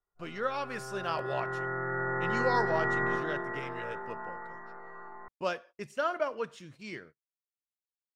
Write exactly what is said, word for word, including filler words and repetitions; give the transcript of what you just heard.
but you're obviously not watching. And you are watching because you're at the game, you're the head football coach. But it's not about what you hear.